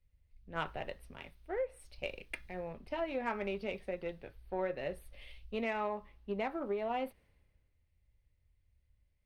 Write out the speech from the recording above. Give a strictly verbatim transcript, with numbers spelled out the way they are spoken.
Not that it's my first take. I won't tell you how many takes I did before this. You know, you never realize